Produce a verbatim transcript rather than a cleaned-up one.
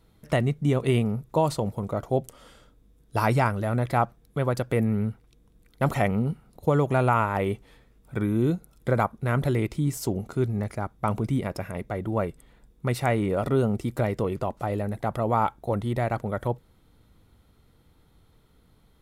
แต่นิดเดียวเองก็ส่งผลกระทบหลายอย่างแล้วนะครับไม่ว่าจะเป็นน้ำแข็งขั้วโลกละลายหรือระดับน้ำทะเลที่สูงขึ้นนะครับบางพื้นที่อาจจะหายไปด้วยไม่ใช่เรื่องที่ไกลตัวอีกต่อไปแล้วนะครับเพราะว่าคนที่ได้รับผลกระทบ